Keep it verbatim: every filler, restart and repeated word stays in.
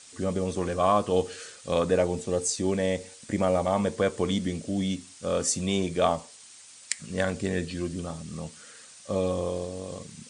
prima abbiamo sollevato, uh, della consolazione prima alla mamma e poi a Polibio, in cui uh, si nega neanche nel giro di un anno. Uh,